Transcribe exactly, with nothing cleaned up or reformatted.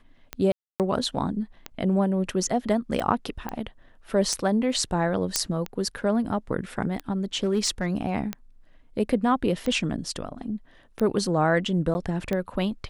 Yet there was one, and one which was evidently occupied, for a slender spiral of smoke was curling upward from it on the chilly spring air. It could not be a fisherman's dwelling, for it was large and built after a quaint